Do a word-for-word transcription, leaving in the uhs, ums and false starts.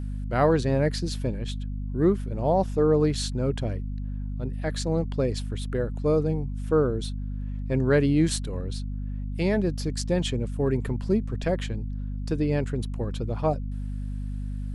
Bowers Annex is finished, roof and all thoroughly snow-tight, an excellent place for spare clothing, furs, and ready-use stores, and its extension affording complete protection to the entrance porch of the hut.